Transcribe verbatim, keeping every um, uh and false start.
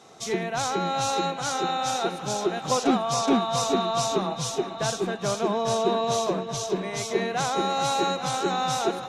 گرم از خون خدا درس جنون میگیرم.